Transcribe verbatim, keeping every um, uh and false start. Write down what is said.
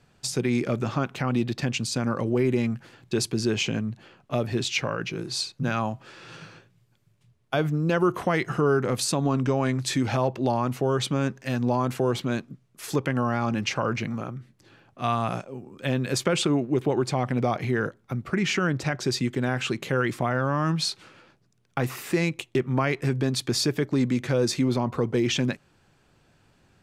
custody of the Hunt County Detention Center awaiting disposition of his charges. Now, I've never quite heard of someone going to help law enforcement and law enforcement flipping around and charging them. Uh, and especially with what we're talking about here, I'm pretty sure in Texas you can actually carry firearms. I think it might have been specifically because he was on probation.